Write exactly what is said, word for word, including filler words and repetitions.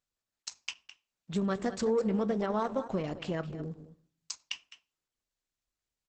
Jumatatu ni muthenya wa thoko ya Kiambu.